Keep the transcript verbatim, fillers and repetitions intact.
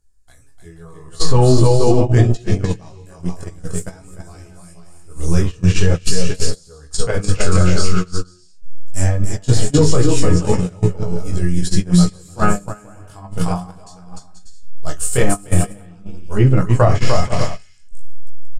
They're so open to everything, their family life, their relationships, their expenditures, and it just feels like you know, either you see them as a friend, confidant, like family, or even a crush.